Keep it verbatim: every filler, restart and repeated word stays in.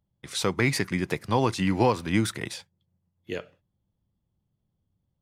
So basically the technology was the use case. Yeah.